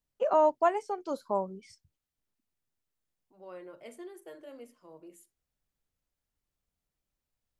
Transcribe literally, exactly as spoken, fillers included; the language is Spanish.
¿O cuáles son tus hobbies? Bueno, ese no está entre mis hobbies,